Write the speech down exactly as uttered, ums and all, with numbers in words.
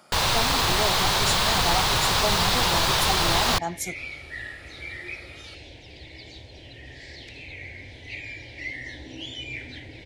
Gure etorkizuna erabakitzeko modu berritzailean erantzun.